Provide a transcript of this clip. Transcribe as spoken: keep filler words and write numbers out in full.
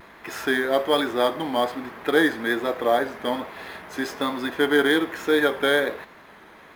que ser atualizado no máximo de três meses atrás. Então, se estamos em fevereiro, que seja até